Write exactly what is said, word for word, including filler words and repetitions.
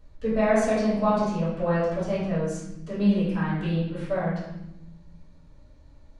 Prepare a certain quantity of boiled potatoes, the mealy kind being preferred.